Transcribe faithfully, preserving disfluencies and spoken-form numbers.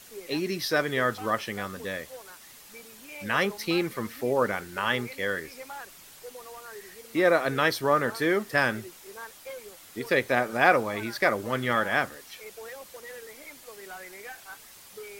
eighty-seven yards rushing on the day. nineteen from Ford on nine carries. He had a, a nice run or two, ten. You take that, that away, he's got a one-yard average.